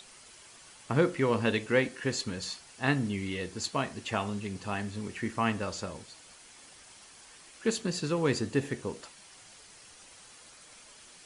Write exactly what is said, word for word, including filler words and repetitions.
I hope you all had a great Christmas and New Year despite the challenging times in which we find ourselves. Christmas is always a difficult time.